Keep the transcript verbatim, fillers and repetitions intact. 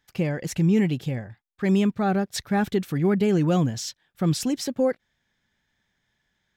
Care is community care. Premium products crafted for your daily wellness. From sleep support